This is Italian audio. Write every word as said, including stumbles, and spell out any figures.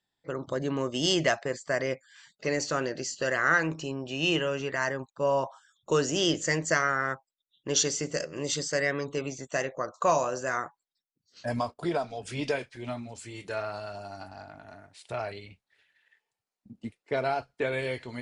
per un po' di movida, per stare, che ne so, nei ristoranti, in giro, girare un po' così, senza necessita- necessariamente visitare qualcosa. Eh, ma qui la movida è più una movida, sai, di carattere, come